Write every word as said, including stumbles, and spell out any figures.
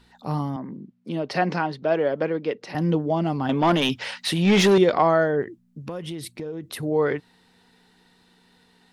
um, you know, ten times better. I better get ten to one on my money. So usually our budgets go toward